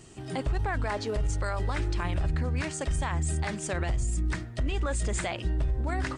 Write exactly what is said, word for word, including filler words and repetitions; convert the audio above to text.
Equip our graduates for a lifetime of career success and service. Needless to say, we're